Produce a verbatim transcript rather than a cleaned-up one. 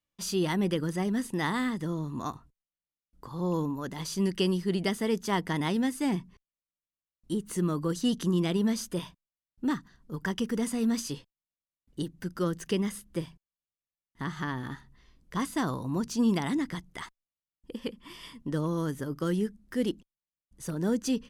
しい雨でございますな、どうも。こうも出し抜けに降り出されちゃかないません。いつもごひいきになりまして、まあおかけくださいまし。一服をつけなすって。はは、傘をお持ちにならなかった。どうぞごゆっくり。そのうち